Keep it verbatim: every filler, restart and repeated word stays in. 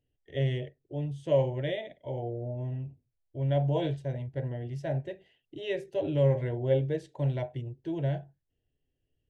eh, un sobre o un- una bolsa de impermeabilizante y esto lo revuelves con la pintura